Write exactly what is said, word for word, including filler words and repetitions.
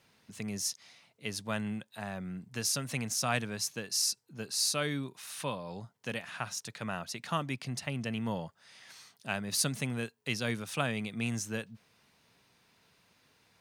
The thing is, is when um, there's something inside of us that's that's so full that it has to come out. It can't be contained anymore. Um, if something that is overflowing, it means that